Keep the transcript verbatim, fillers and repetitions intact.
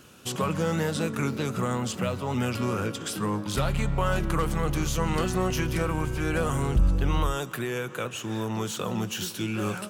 Сколько незакрытых ран спрятал между этих строк. Закипает кровь, но ты со мной, значит я рву вперед. Ты моя крия, капсула, мой самый чистый лед.